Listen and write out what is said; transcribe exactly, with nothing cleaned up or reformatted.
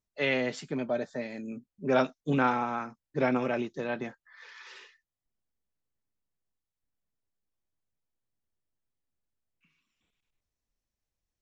eh, sí que me parecen gran, una gran obra literaria.